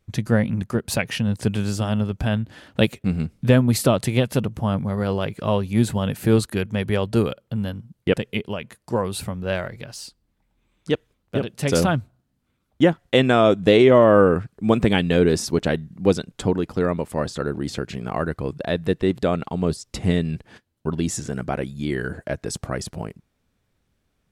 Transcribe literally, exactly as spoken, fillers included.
integrating the grip section into the design of the pen. Like, mm-hmm. then we start to get to the point where we're like, oh, I'll use one, it feels good, maybe I'll do it. And then yep. it, it like grows from there, I guess. Yep. But yep. it takes so, time. Yeah. And uh, they are, one thing I noticed, which I wasn't totally clear on before I started researching the article, that they've done almost ten releases in about a year at this price point.